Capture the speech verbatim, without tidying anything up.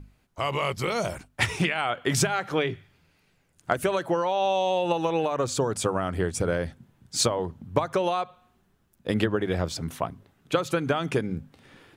How about that? Yeah, exactly. I feel like we're all a little out of sorts around here today. So buckle up and get ready to have some fun. Justin Duncan